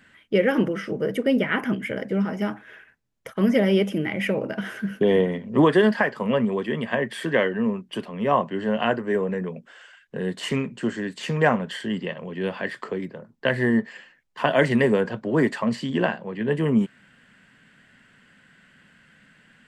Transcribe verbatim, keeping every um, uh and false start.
也是很不舒服的，就跟牙疼似的，就是好像疼起来也挺难受的。对，如果真的太疼了你，我觉得你还是吃点儿那种止疼药，比如说 Advil 那种，呃，轻就是轻量的吃一点，我觉得还是可以的。但是它而且那个它不会长期依赖，我觉得就是你